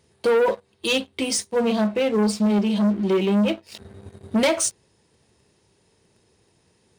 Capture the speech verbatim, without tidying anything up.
तो एक टीस्पून यहाँ पे रोजमेरी हम ले लेंगे। नेक्स्ट